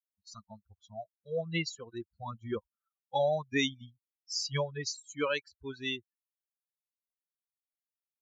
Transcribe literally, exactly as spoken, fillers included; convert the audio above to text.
cinquante pour cent. On est sur des points durs en daily. Si on est surexposé,